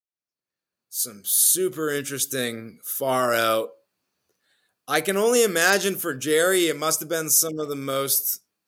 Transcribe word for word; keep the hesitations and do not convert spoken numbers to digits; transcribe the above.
some super interesting far out. I can only imagine for Jerry, it must have been some of the most